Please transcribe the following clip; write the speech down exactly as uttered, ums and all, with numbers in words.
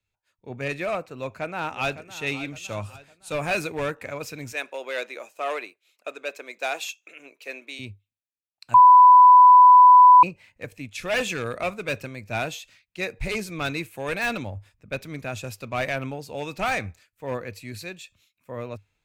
Ubehediot lo kana ad sheyimshach. So how does it work? What's an example where the authority of the Beit HaMikdash can be if the treasurer of the Beit HaMikdash get pays money for an animal? The Beit HaMikdash has to buy animals all the time for its usage, for